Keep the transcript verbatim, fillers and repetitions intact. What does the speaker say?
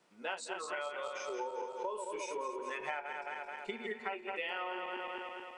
messing around on shore or close to shore when that happens. Keep your kite down